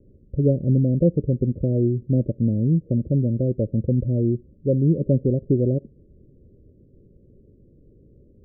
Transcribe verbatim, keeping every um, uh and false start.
พยานอนุมานราชธนเป็นใครมาจากไหนสำคัญอย่างไรต่อสังคมไทยวันนี้อาจารย์สุรักษ์ ศิวลักษณ์